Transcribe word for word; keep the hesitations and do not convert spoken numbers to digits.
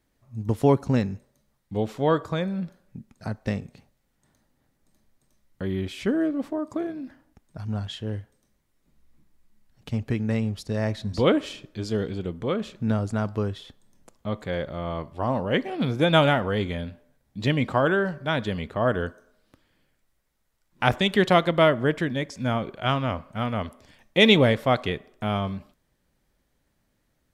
Before Clinton. Before Clinton? I think. Are you sure it's before Clinton? I'm not sure. I can't pick names to actions. Bush? Is there? Is it a Bush? No, it's not Bush. Okay. Uh, Ronald Reagan? No, not Reagan. Jimmy Carter? Not Jimmy Carter. I think you're talking about Richard Nixon. No, I don't know. I don't know. Anyway, fuck it. Um,